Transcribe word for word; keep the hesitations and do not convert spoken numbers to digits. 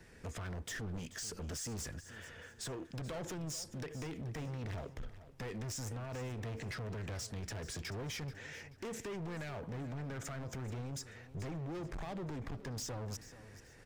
the final two weeks of the season. So the Dolphins, they, they, they need help. They, this is not a they control their destiny type situation. If they win out, they win their final three games, they will probably put themselves